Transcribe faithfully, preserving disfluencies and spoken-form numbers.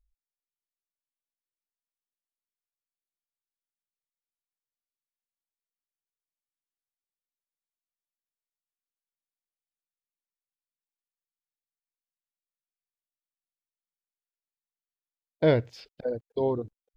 Evet, evet doğru.